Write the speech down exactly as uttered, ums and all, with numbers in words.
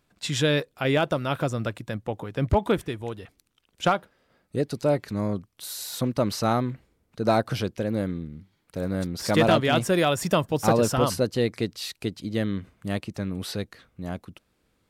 Čiže aj ja tam nachádzam taký ten pokoj. Ten pokoj v tej vode. Však? Je to tak, no som tam sám, teda akože trénujem, trénujem s kamarátmi. Ste tam viacerí, ale si tam v podstate ale sám. Ale v podstate, keď, keď idem nejaký ten úsek, nejakú